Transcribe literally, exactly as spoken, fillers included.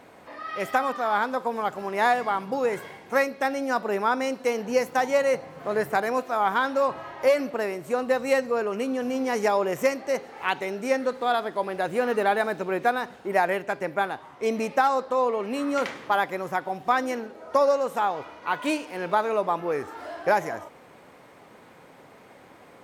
Estamos trabajando con la comunidad de Bambúes, treinta niños aproximadamente en diez talleres, donde estaremos trabajando en prevención de riesgo de los niños, niñas y adolescentes, atendiendo todas las recomendaciones del área metropolitana y la alerta temprana. Invitados todos los niños para que nos acompañen todos los sábados, aquí en el barrio Los Bambúes. Gracias.